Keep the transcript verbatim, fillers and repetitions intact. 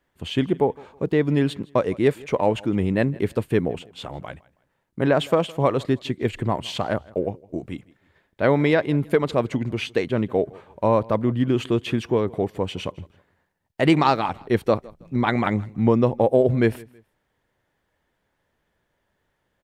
for Silkeborg, og David Nielsen og A G F tog afsked med hinanden efter fem års samarbejde. Men lad os først forholde os lidt til F C Københavns sejr over O B. Der var mere end femogtredive tusind på stadion i går, og der blev ligeledes slået tilskuerrekord for sæsonen. Er det ikke meget rart efter mange, mange måneder og år med